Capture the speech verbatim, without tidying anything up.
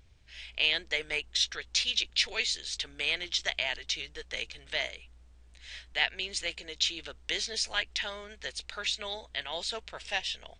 and they make strategic choices to manage the attitude that they convey. That means they can achieve a business-like tone that's personal and also professional.